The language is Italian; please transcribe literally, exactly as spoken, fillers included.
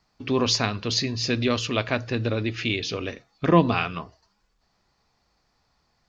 Futuro santo si insediò sulla cattedra di Fiesole, romano.